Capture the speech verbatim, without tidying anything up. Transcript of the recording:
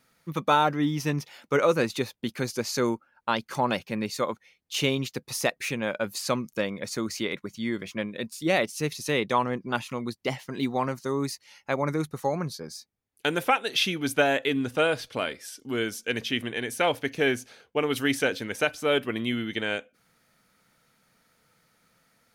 for bad reasons, but others just because they're so iconic and they sort of change the perception of something associated with Eurovision. And it's yeah, it's safe to say Dana International was definitely one of those uh, one of those performances. And the fact that she was there in the first place was an achievement in itself, because when I was researching this episode, when I knew we were going to